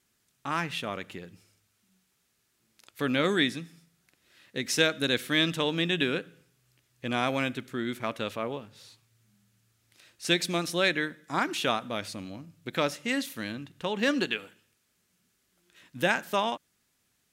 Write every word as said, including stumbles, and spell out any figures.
I shot a kid for no reason except that a friend told me to do it, and I wanted to prove how tough I was. Six months later, I'm shot by someone because his friend told him to do it. That thought